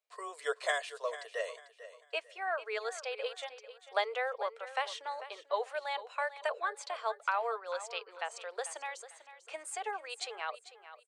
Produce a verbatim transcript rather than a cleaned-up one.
Prove your cash flow today. If you're a real estate agent, lender, or professional in Overland Park that wants to help our real estate investor listeners, consider reaching out.